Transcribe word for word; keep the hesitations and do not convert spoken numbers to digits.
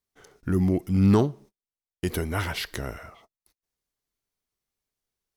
Le mot « non » est un arrache-cœur.